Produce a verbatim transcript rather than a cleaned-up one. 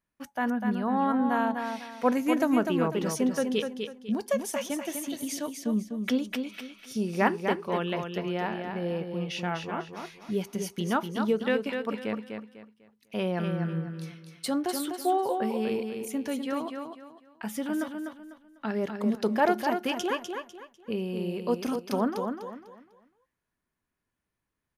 esta no es mi onda, por distintos motivos, pero siento que, que mucha de esa gente sí hizo un clic gigante con la historia de Queen Charlotte y este spin-off, y yo creo que es porque eh, Shonda supo, eh, siento yo, hacer unos, a ver, como tocar otra tecla, eh, otro tono,